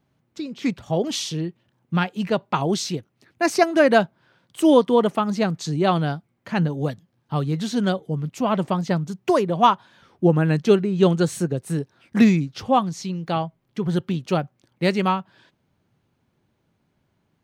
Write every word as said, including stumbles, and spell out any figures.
进去同时买一个保险。那相对的做多的方向只要呢看得稳，好，也就是呢我们抓的方向是对的话，我们呢就利用这四个字屡创新高，就不是必赚，了解吗？